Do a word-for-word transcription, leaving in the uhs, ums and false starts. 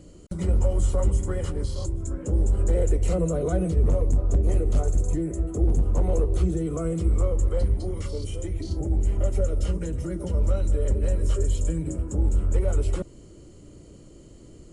Getting old, so I'm spreading this. Ooh, they had the counter like lighting it up. In the pocket, get it. Ooh, I'm on a P J lining it up. Backwoods from sticky. Ooh, I'm trying to throw that drink on my Monday, and then it's extended. Ooh, they got a strip.